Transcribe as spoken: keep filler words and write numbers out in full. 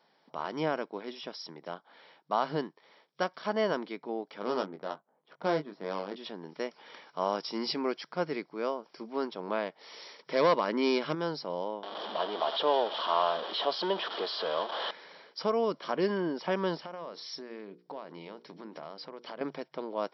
많이 하라고 해주셨습니다. 마흔, 딱 한 해 남기고 결혼합니다. 축하해주세요 해주셨는데 어, 진심으로 축하드리고요. 두 분 정말 대화 많이 하면서 많이 맞춰가셨으면 좋겠어요. 서로 다른 삶을 살아왔을 거 아니에요. 두 분 다 서로 다른 패턴과